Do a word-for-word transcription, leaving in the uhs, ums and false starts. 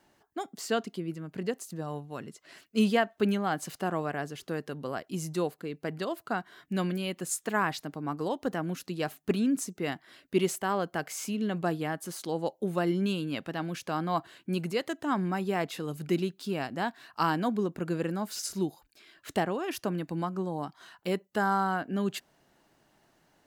Ну, все-таки, видимо, придется тебя уволить. И я поняла со второго раза, что это была издевка и поддевка, но мне это страшно помогло, потому что я, в принципе, перестала так сильно бояться слова увольнение, потому что оно не где-то там маячило вдалеке, да, а оно было проговорено вслух. Второе, что мне помогло, это научиться